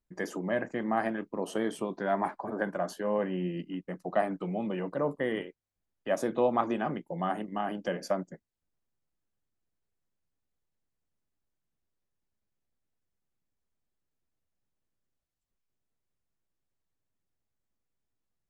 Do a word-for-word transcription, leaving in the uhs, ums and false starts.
te sumerges más en el proceso, te da más concentración y, y te enfocas en tu mundo. Yo creo que, que hace todo más dinámico, más, más interesante.